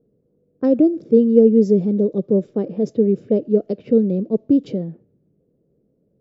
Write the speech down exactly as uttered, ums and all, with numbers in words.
I don't think your user handle or profile has to reflect your actual name or picture.